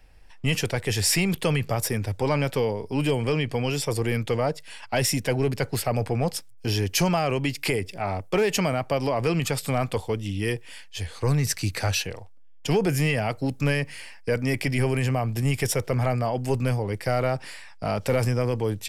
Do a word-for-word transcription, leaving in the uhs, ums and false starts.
niečo také, že symptómy pacienta. Podľa mňa to ľuďom veľmi pomôže sa zorientovať, aj si tak urobiť takú samopomoc, že čo má robiť keď. A prvé, čo ma napadlo, a veľmi často nám to chodí, je, že chronický kašel. Čo vôbec nie je akútne. Ja niekedy hovorím, že mám dní, keď sa tam hrám na obvodného lekára. A teraz nedávno bol